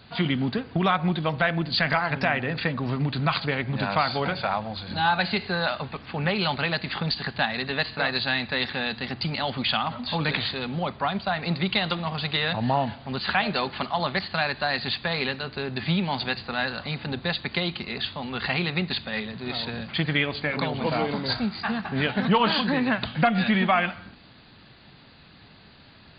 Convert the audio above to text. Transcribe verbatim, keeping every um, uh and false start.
Jullie moeten? Hoe laat moeten? Want wij moeten, het zijn rare tijden in Vancouver. We moeten nachtwerk, moet ja, het vaak worden. S'avonds is het. Nou, wij zitten op voor Nederland relatief gunstige tijden. De wedstrijden zijn tegen, tegen tien, elf uur 's avonds. Oh, lekker. Dus uh, mooi primetime. In het weekend ook nog eens een keer. Oh, man. Want het schijnt ook van alle wedstrijden tijdens de Spelen dat uh, de viermanswedstrijd een van de best bekeken is van de gehele winterspelen. Dus uh, zit de wereldster bij ons op tafel. Ja. Jongens, dank dat jullie waren.